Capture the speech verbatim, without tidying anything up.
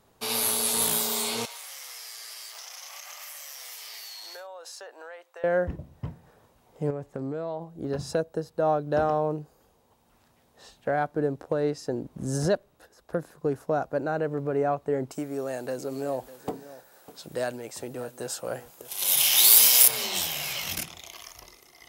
Mill is sitting right there. And with the mill, you just set this dog down, strap it in place, and zip, it's perfectly flat. But not everybody out there in T V land has a mill. So Dad makes me do it this way.